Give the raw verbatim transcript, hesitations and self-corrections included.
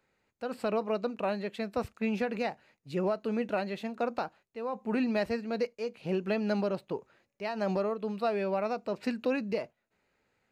तर सर्वप्रथम ट्रान्झॅक्शनचा स्क्रीनशॉट घ्या. जेव्हा तुम्ही ट्रान्झॅक्शन करता तेव्हा पुढील मेसेजमध्ये एक हेल्पलाईन नंबर असतो. त्या नंबरवर तुमचा व्यवहाराचा तपशील त्वरित द्या.